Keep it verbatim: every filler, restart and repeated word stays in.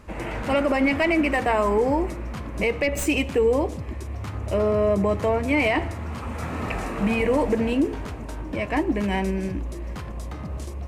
Kalau kebanyakan yang kita tahu, eh, Pepsi itu eh, botolnya ya biru bening, ya kan, dengan